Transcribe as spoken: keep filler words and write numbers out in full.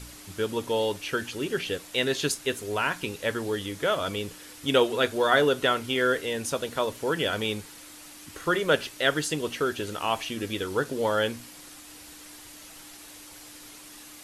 biblical church leadership, and it's just it's lacking everywhere you go. I mean, you know, like where I live down here in Southern California, I mean, pretty much every single church is an offshoot of either Rick Warren